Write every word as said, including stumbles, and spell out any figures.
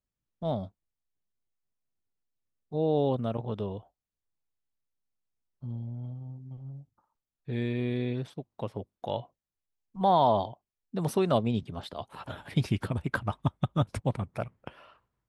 うん。おー、なるほど。うーん。へえ、そっかそっか。まあ、でもそういうのは見に行きました。見に行かないかな。どうなんだろう。